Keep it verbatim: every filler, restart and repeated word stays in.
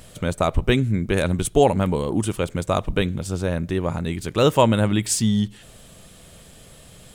med at starte på bænken. Han blev spurgt, om han var utilfreds med at starte på bænken, og så sagde han, det var han ikke så glad for, men han ville ikke sige,